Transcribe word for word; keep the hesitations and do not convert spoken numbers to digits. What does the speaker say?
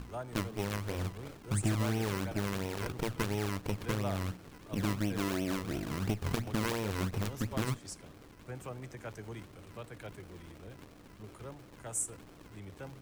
Lani spațiu fiscal. Pentru anumite categorii, pentru toate categoriile, lucrăm ca să limităm